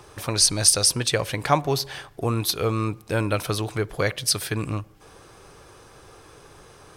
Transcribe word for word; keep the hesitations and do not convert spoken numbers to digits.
Anfang des Semesters mit hier auf den Campus und ähm, dann versuchen wir Projekte zu finden,